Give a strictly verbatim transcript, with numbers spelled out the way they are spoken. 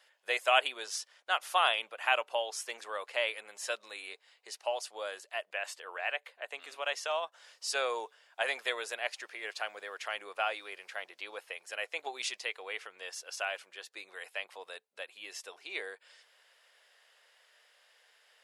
They thought he was not fine, but had a pulse, things were okay, and then suddenly his pulse was, at best, erratic, I think is what I saw. So I think there was an extra period of time where they were trying to evaluate and trying to deal with things. And I think what we should take away from this, aside from just being very thankful that, that he is still here,